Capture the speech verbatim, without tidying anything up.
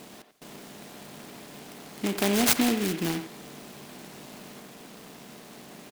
ну конечно видно